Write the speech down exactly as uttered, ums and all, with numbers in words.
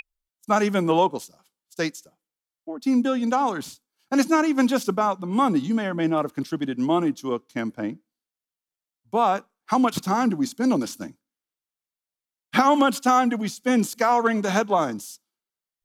It's not even the local stuff, state stuff. fourteen billion dollars. And it's not even just about the money. You may or may not have contributed money to a campaign. But how much time do we spend on this thing? How much time do we spend scouring the headlines?